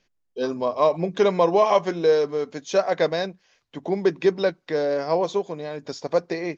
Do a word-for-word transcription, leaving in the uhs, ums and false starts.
الم... اه ممكن المروحه في ال... في الشقه كمان تكون بتجيب لك آه، هواء سخن، يعني انت استفدت ايه؟